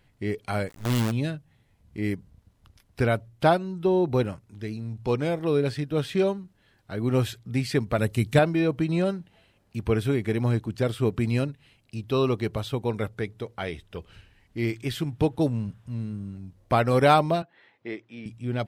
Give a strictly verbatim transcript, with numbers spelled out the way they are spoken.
eh, a niña, eh, tratando, bueno, de imponerlo de la situación. Algunos dicen para que cambie de opinión, y por eso que queremos escuchar su opinión y todo lo que pasó con respecto a esto. Eh, es un poco un, un panorama eh, y, y una